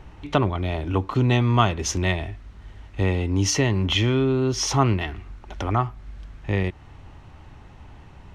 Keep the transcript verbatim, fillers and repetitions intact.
行ったのがねろくねんまえですね、えー、にせんじゅうさんねんだったかな、えー